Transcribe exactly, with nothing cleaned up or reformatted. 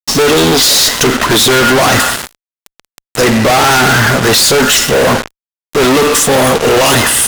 littles to preserve life. They buy, they search for, they look for life.